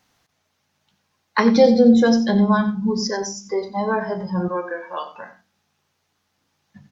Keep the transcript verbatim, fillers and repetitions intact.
I just don't trust anyone who says they've never had a hamburger helper.